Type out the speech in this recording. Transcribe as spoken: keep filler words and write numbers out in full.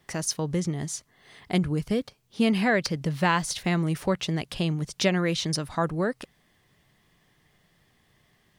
successful business, and with it, he inherited the vast family fortune that came with generations of hard work.